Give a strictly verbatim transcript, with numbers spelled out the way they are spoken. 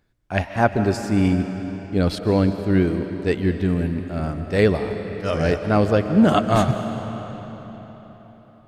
I happened to see, you know, scrolling through that you're doing um, Daylight, oh, right? Yeah. And I was like, nuh-uh.